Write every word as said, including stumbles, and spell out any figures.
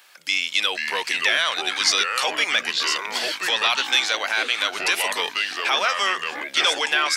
be, you know, broken down, and it was a coping mechanism for a lot of things that were happening that were difficult. However, you know, we're now